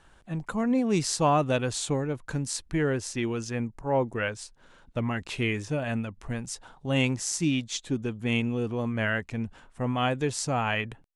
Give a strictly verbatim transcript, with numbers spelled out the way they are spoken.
And Cornélie saw that a sort of conspiracy was in progress, the Marchesa and the Prince laying siege to the vain little American from either side.